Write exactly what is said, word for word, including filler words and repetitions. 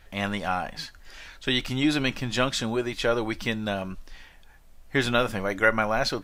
and the eyes. So you can use them in conjunction with each other. We can, um, here's another thing. If I grab my lasso,